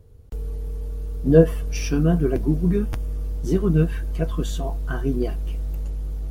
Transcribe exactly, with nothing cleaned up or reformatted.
neuf chemin de la Gourgue, zéro neuf, quatre cents à Rignac